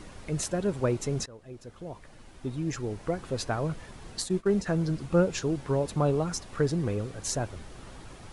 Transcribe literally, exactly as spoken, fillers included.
Instead of waiting till eight o'clock, the usual breakfast hour, Superintendent Birchall brought my last prison meal at seven.